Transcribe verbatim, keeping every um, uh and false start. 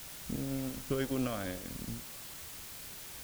ช่วยกูหน่อย